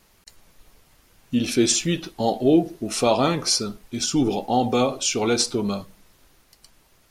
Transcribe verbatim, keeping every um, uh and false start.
Il fait suite en haut au pharynx et s'ouvre en bas sur l'estomac.